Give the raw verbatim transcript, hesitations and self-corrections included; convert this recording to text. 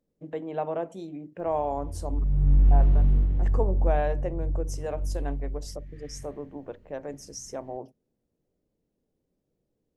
impegni lavorativi, però insomma, bello. E comunque tengo in considerazione anche questo a cui sei stato tu, perché penso che sia molto.